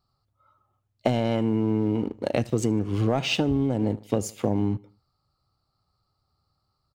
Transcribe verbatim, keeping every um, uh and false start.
and it was in Russian, and it was from